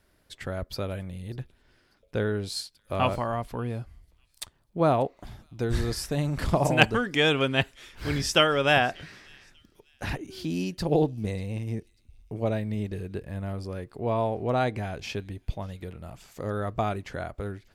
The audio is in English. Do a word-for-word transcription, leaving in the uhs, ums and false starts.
traps that I need. There's uh, how far off were you? Well, there's this thing called. It's never good when that when you start with that. He told me what I needed, and I was like, "Well, what I got should be plenty good enough for a body trap." Or